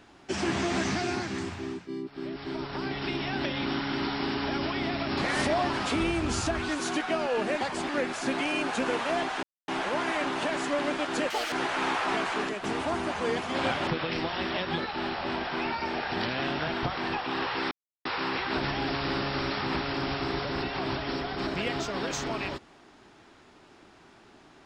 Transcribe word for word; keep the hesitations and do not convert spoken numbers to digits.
This is for the Canucks. It's behind the Emmy, and we have a fourteen seconds to go. Hextrid Sedin to the net. Ryan Kesler with the tip. Kesler gets it perfectly. After the line, Edler. And that puck. The X R S one in.